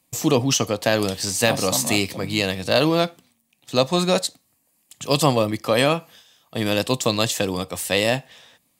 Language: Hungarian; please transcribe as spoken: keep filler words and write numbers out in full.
fura húsokat árulnak, ez a zebra steak, meg ilyeneket árulnak, lapozgatsz, és ott van valami kaja, ami mellett ott van Nagyferónak a feje,